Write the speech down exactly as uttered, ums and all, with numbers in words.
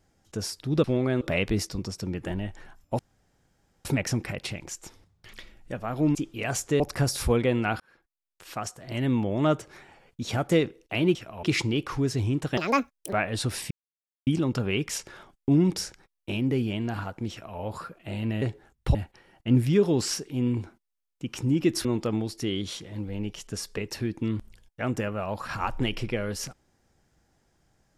dass du da dabei bist und dass du mir deine Aufmerksamkeit schenkst. Ja, warum die erste Podcast-Folge nach fast einem Monat? Ich hatte einige Schneekurse hintereinander, war also viel, viel unterwegs und Ende Jänner hat mich auch eine, ein Virus in die Knie gezogen und da musste ich ein wenig das Bett hüten. Ja, und der war auch hartnäckiger als